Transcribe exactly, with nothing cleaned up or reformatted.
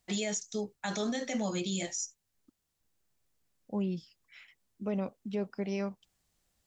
harías tú? ¿A dónde te moverías? Uy, bueno, yo creo.